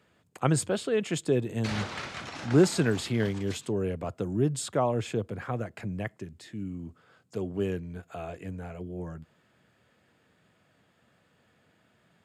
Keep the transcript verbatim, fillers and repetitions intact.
I'm especially interested in listeners hearing your story about the Ridge Scholarship and how that connected to the win uh, in that award.